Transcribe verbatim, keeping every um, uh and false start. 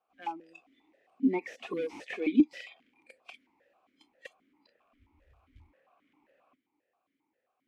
um, next to a street.